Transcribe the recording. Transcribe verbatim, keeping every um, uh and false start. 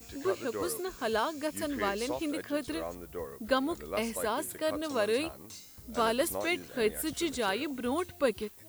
بہ ہیوکس نہ ہلاک گژھن والن ہند خاطر غمک احساس کرنے ورٲے بالس پٮ۪ٹھ حٲدثہٕ چہِ جایہِ برٛونٛٹھ پٔکِتھ۔